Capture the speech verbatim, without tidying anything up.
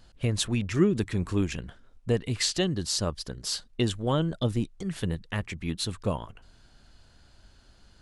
Hence we drew the conclusion that extended substance is one of the infinite attributes of God.